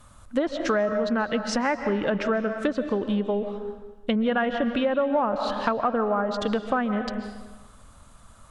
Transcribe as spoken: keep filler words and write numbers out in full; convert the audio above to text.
This dread was not exactly a dread of physical evil, and yet I should be at a loss how otherwise to define it.